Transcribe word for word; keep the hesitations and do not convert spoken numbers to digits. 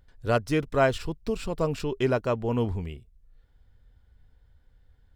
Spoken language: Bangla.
রাজ্যের প্রায় সত্তর শতাংশ এলাকা বনভূমি।